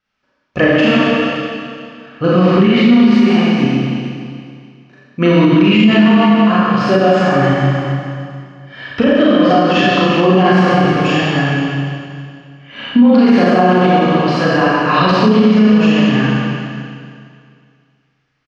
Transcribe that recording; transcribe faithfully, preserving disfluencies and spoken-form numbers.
Prečo? Lebo v blížnom si aj ty. Miluj blížneho ako seba samého. Preto bol za to všetko dvojnásobne požehnaný. Modli sa za ľudí okolo seba a Hospodin ťa požehná.